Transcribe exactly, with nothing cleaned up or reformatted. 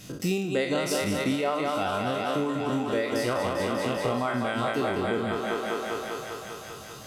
तीन बॅगां सिम्पिया caramel cold brew bags ह्या ऑर्डरीचें प्रमाण मेळ्ळां तें बरोबर ना.